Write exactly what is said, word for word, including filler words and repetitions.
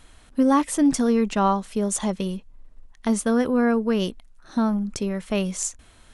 Relax until your jaw feels heavy, as though it were a weight hung to your face.